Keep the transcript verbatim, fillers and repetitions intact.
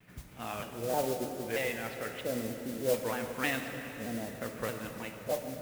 Uh, Robert Today, and our Chairman, C E O Brian Francis, and our President Mike Button.